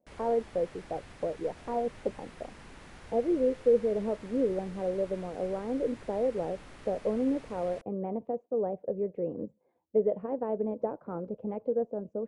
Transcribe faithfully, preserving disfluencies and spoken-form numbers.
college choices that support your highest potential. Every week we're here to help you learn how to live a more aligned, inspired life, start owning your power, and manifest the life of your dreams. Visit high vibinit dot com to connect with us on social